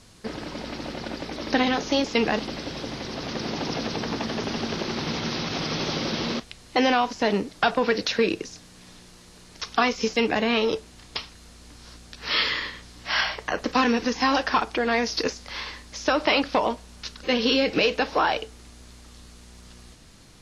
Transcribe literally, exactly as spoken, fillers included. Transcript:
But I don't see Sinbad. And then all of a sudden, up over the trees, I see Sinbad hanging at the bottom of his helicopter, and I was just so thankful that he had made the flight.